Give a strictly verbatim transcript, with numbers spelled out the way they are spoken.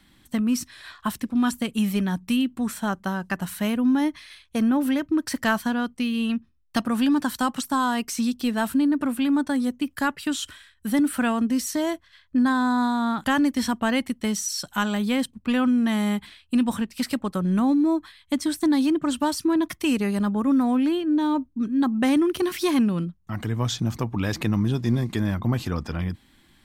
εμείς αυτοί που είμαστε οι δυνατοί, που θα τα καταφέρουμε, ενώ βλέπουμε ξεκάθαρα ότι τα προβλήματα αυτά, όπως τα εξηγεί και η Δάφνη, είναι προβλήματα γιατί κάποιος δεν φρόντισε να κάνει τις απαραίτητες αλλαγές που πλέον είναι υποχρεωτικές και από τον νόμο, έτσι ώστε να γίνει προσβάσιμο ένα κτίριο για να μπορούν όλοι να, να μπαίνουν και να βγαίνουν. Ακριβώς είναι αυτό που λες και νομίζω ότι είναι και ακόμα χειρότερα.